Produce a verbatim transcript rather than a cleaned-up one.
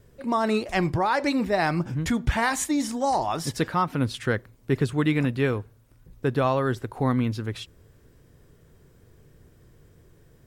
money and bribing them mm-hmm. to pass these laws. It's a confidence trick because what are you going to do? The dollar is the core means of exchange.